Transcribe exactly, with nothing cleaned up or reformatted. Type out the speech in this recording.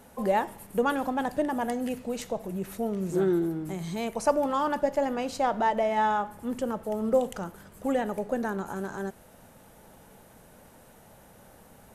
Ndio maana kwamba napenda mara nyingi kuishi kwa kujifunza. Mm. Ehe, kwa sababu unaona pia yale maisha baada ya mtu anapoondoka kule anakokwenda ana, ana, ana